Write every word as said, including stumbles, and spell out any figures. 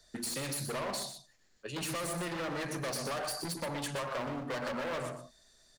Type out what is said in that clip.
oitocentos graus. A gente faz o nivelamento das placas, principalmente placa um e placa nove,